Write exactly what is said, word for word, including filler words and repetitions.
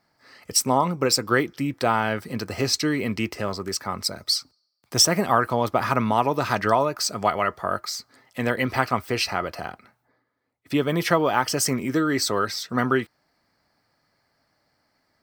It's long, but it's a great deep dive into the history and details of these concepts. The second article is about how to model the hydraulics of whitewater parks and their impact on fish habitat. If you have any trouble accessing either resource, remember